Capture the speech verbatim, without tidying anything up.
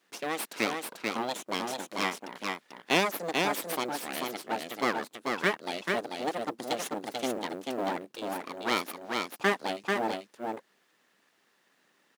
Purest type of polished natural character. As in the first century of the West developed, partly through the political position of the kingdom toward east and west, partly through an